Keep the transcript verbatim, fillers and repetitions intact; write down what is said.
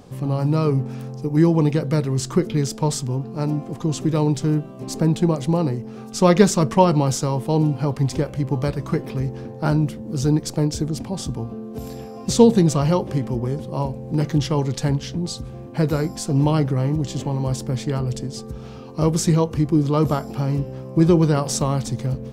And I know that we all want to get better as quickly as possible, and of course we don't want to spend too much money. So I guess I pride myself on helping to get people better quickly and as inexpensive as possible. The sort of things I help people with are neck and shoulder tensions, headaches and migraine, which is one of my specialities. I obviously help people with low back pain, with or without sciatica.